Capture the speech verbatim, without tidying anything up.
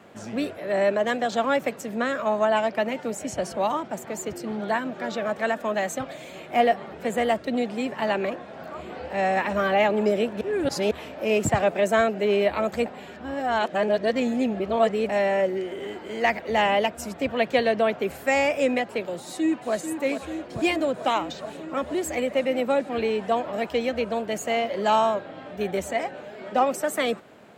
Oui, euh, Mme Bergeron, effectivement, on va la reconnaître aussi ce soir parce que c'est une dame, quand j'ai rentré à la Fondation, elle faisait la tenue de livre à la main. Euh, avant l'ère numérique. Et ça représente des entrées euh, des limites, euh, la, la, l'activité pour laquelle le don a été fait, émettre les reçus, poster, bien d'autres tâches. En plus, elle était bénévole pour les dons, recueillir des dons de décès lors des décès. Donc ça, ça implique